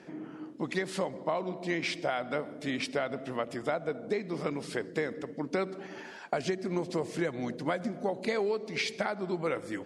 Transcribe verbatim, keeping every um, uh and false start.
Porque São Paulo tinha estrada, tinha estrada privatizada desde os anos setenta, portanto, a gente não sofria muito, mas em qualquer outro estado do Brasil,